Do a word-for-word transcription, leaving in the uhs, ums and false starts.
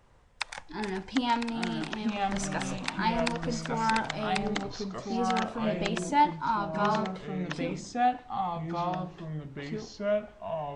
I don't know, P M me uh, and we'll discuss it. I am looking for a, these are from the base set, uh, Golub from the base set, uh, Golub from the base set, uh,